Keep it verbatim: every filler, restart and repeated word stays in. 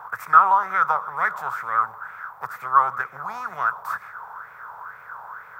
It's no longer the righteous road, it's the road that we want